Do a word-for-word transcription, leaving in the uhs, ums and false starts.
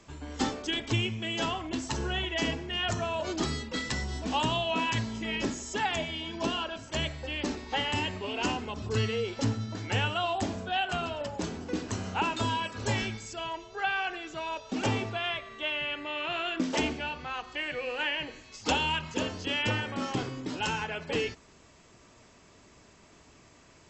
to keep me on the straight and narrow. Oh, I can't say what effect it had, but I'm a pretty mellow fellow. I might bake some brownies or play backgammon, pick up my fiddle and start to jam on, light a big